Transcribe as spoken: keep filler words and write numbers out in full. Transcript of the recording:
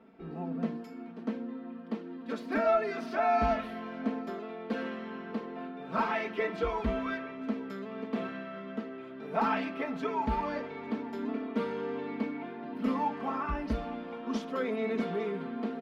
Just tell yourself I can do it. I can do it. Through Christ who strengthens me.